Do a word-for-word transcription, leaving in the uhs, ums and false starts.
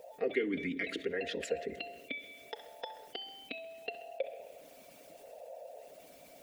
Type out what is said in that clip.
I'll go with the exponential setting.